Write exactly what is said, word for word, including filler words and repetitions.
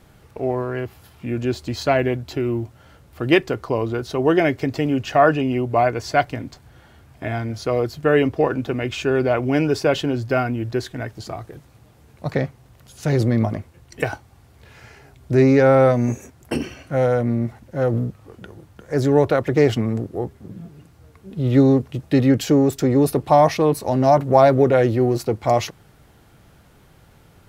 or if you just decided to forget to close it. So we're going to continue charging you by the second. And so it's very important to make sure that when the session is done, you disconnect the socket. Okay, saves me money. Yeah. The um, um, uh, as you wrote the application, you did you choose to use the partials or not? Why would I use the partial?